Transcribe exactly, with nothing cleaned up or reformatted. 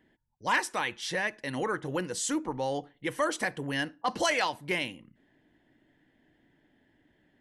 Last I checked, in order to win the Super Bowl, you first have to win a playoff game.